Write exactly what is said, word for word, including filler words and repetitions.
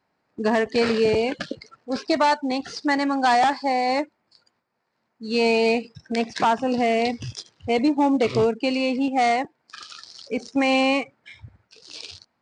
घर के लिए। उसके बाद नेक्स्ट मैंने मंगाया है, ये नेक्स्ट पार्सल है, ये भी होम डेकोर के लिए ही है। इसमें